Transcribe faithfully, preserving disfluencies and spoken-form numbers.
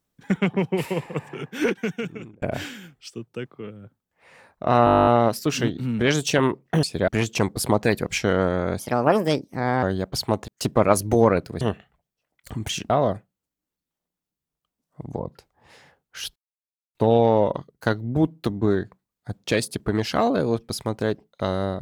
Да. Что-то такое. А, слушай, прежде чем сериал, прежде чем посмотреть вообще сериал Wednesday, а, я посмотрел типа разбор этого сериала. Вот. Что как будто бы отчасти помешало его посмотреть. а,